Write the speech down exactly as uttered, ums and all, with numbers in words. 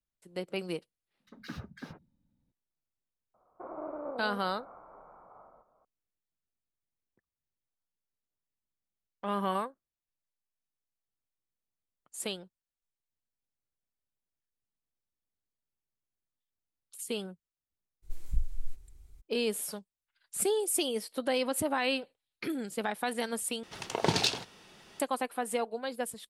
se depender. Aham, aham, sim, sim, isso. Sim, sim, isso tudo aí você vai, você vai fazendo assim. Você consegue fazer algumas dessas